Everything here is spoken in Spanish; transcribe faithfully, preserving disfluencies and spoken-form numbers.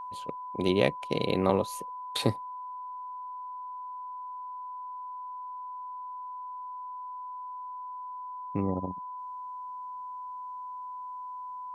Eso, diría que no lo sé. No.